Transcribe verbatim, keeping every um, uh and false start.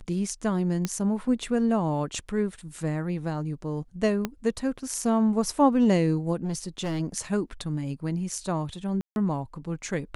These diamonds, some of which were large, proved very valuable, though the total sum was far below what Mister Jenks hoped to make when he started on the remarkable trip.